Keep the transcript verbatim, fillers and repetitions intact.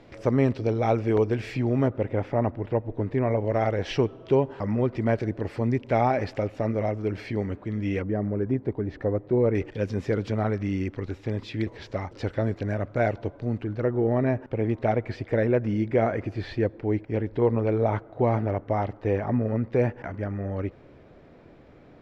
Dell'alveo del fiume, perché la frana purtroppo continua a lavorare sotto a molti metri di profondità e sta alzando l'alveo del fiume, quindi abbiamo le ditte con gli scavatori e l'Agenzia regionale di protezione civile che sta cercando di tenere aperto appunto il dragone per evitare che si crei la diga e che ci sia poi il ritorno dell'acqua dalla parte a monte. Abbiamo